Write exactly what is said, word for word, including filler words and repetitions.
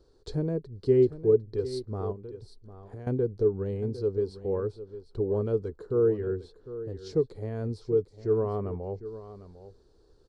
Lieutenant Gatewood dismounted, handed the reins of his horse to one of the couriers, and shook hands with Geronimo.